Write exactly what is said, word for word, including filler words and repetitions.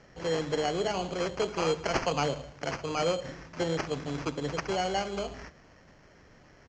de envergadura, un proyecto que transformador, transformador desde nuestro principio. Les estoy hablando